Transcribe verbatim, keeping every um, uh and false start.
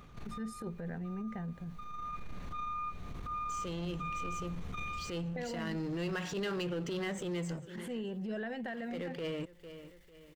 Eso es súper, a mí me encanta. Sí, sí, sí. Sí, pero ya bueno, no imagino mi rutina sin eso. Sí, yo lamentablemente... Pero que...